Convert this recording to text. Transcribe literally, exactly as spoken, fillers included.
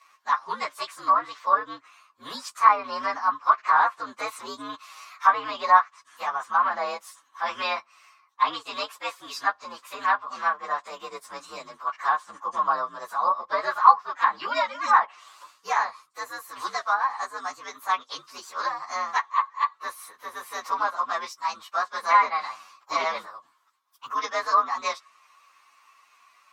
nach hundertsechsundneunzig Folgen nicht teilnehmen am Podcast und deswegen habe ich mir gedacht, ja, was machen wir da jetzt? Habe ich mir eigentlich den nächstbesten geschnappt, den ich gesehen habe und habe gedacht, der geht jetzt mit hier in den Podcast und gucken wir mal, ob, wir das auch, ob er das auch so kann. Julian Übelhag. Ja, das ist wunderbar. Also manche würden sagen, endlich, oder? Äh, das, das ist äh, Thomas auch mal erwischt. Nein, Spaß beiseite. Nein, nein, nein. Gute ähm, Besserung. Gute Besserung an der Stelle.